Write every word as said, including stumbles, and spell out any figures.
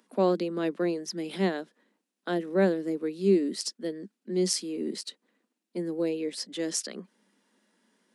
quality my brains may have, I'd rather they were used than misused in the way you're suggesting.